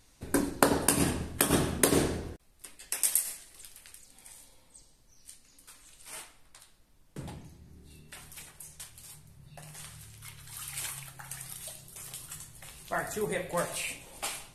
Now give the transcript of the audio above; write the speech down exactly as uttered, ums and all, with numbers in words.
Partiu o recorte.